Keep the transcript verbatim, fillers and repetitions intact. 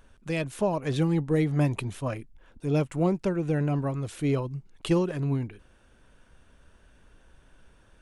They had fought as only brave men can fight. They left one-third of their number on the field, killed and wounded.